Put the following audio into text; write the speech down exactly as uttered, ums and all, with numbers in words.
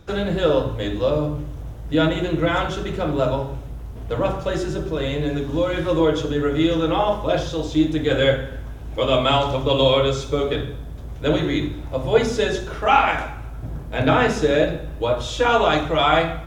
And hill made low, the uneven ground shall become level, the rough places a plain, and the glory of the Lord shall be revealed, and all flesh shall see it together, for the mouth of the Lord has spoken. Then we read, a voice says, cry. And I said, what shall I cry?